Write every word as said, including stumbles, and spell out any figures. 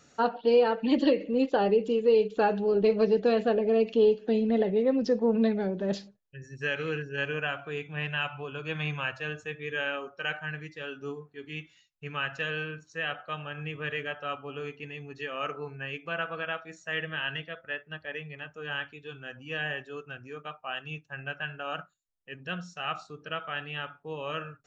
आपने आपने तो इतनी सारी चीजें एक साथ बोल दी, मुझे तो ऐसा लग रहा है कि एक महीने लगेगा मुझे घूमने में उधर। जरूर जरूर, आपको एक महीना आप बोलोगे मैं हिमाचल से फिर अ, उत्तराखंड भी चल दूं, क्योंकि हिमाचल से आपका मन नहीं भरेगा तो आप बोलोगे कि नहीं मुझे और घूमना है। एक बार आप अगर आप इस साइड में आने का प्रयत्न करेंगे ना, तो यहाँ की जो नदियां है, जो नदियों का पानी ठंडा ठंडा और एकदम साफ सुथरा पानी आपको और